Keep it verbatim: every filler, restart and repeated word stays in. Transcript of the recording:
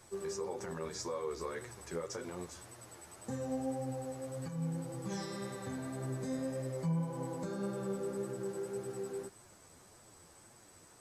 Makes the whole thing really slow is like two outside notes.